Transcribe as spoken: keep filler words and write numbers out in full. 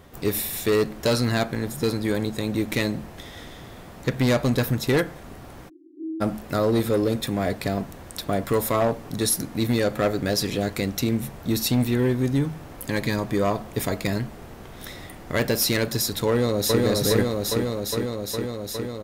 If it doesn't happen, if it doesn't do anything, you can hit me up on DevMateer. Um, I'll leave a link to my account, to my profile. Just leave me a private message. I can team use TeamViewer with you, and I can help you out if I can. Alright, that's the end of this tutorial. I'll see you guys later.